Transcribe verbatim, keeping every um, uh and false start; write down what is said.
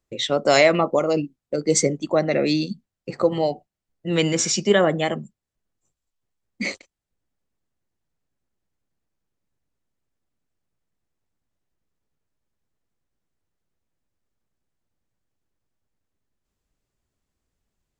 Yo todavía me acuerdo lo que sentí cuando lo vi. Es como, me necesito ir a bañarme.